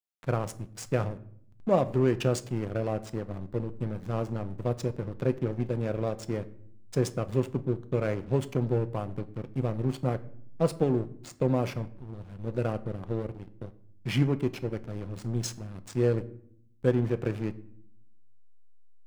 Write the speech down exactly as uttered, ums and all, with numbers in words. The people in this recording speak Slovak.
krásnych vzťahov. No a v druhej časti relácie vám ponúkneme záznam dvadsiateho tretieho vydania relácie Cesta v zostupu, ktorej hosťom bol pán doktor Ivan Rusnák a spolu s Tomášom úlohe moderátora hovorili o živote človeka, jeho zmysle a cieli. Verím, že prežijete